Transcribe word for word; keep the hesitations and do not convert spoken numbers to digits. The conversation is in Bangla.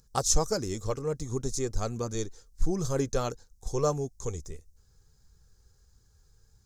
আজ সকালে ঘটনাটি ঘটেছে ধানবাদের ফুলহাঁড়িটাঁড় খোলামুখ খনিতে।